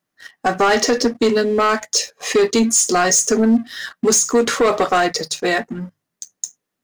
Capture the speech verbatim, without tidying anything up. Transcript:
erweiterte Binnenmarkt für Dienstleistungen muss gut vorbereitet werden.